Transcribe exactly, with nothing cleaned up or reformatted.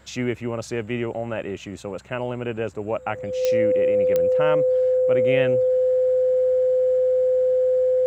you if you want to see a video on that issue. So it's kind of limited as to what I can shoot at any given time. But again,